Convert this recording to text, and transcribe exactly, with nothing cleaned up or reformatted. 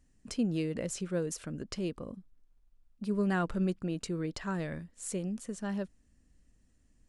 continued as he rose from the table. "You will now permit me to retire, since, as I have